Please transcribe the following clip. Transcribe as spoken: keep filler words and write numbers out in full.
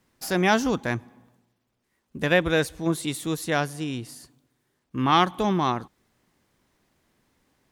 să-mi ajute. Drept răspuns, Iisus i-a zis: Marto, Marto,